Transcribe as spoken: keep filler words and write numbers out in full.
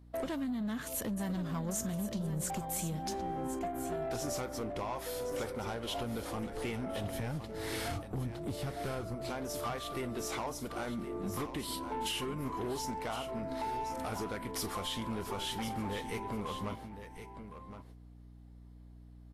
Oder wenn er nachts in seinem Haus Melodien skizziert. Das ist halt so ein Dorf, vielleicht eine halbe Stunde von Bremen entfernt. Und ich habe da so ein kleines freistehendes Haus mit einem wirklich schönen großen Garten. Also da gibt es so verschiedene verschwiegene Ecken und man